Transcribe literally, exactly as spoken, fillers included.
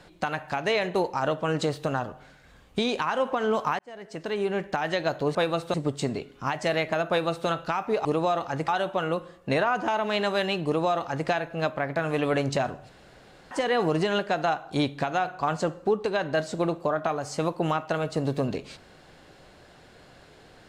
తన కథే అంటూ ఆరోపణలు చేస్తున్నారు. ఈ ఆరోపణలు ఆచార్య చిత్ర యూనిట్ తాజాగా తోసిపై వస్తువు పుచ్చింది. ఆచార్య కథపై వస్తున్న కాపీ గురువారం అధిక ఆరోపణలు నిరాధారమైనవని గురువారం అధికారికంగా ప్రకటన వెలువడించారు. ఆచార్య ఒరిజినల్ కథ, ఈ కథ కాన్సెప్ట్ పూర్తిగా దర్శకుడు కొరటాల శివకు మాత్రమే చెందుతుంది.